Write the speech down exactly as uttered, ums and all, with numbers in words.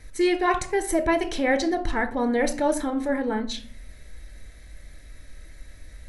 So you've got to go sit by the carriage in the park while Nurse goes home for her lunch.